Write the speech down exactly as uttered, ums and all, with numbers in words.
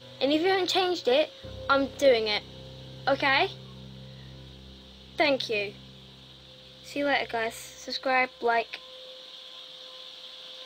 And if you haven't changed it, I'm doing it. Okay? Thank you. See you later, guys. Subscribe, like.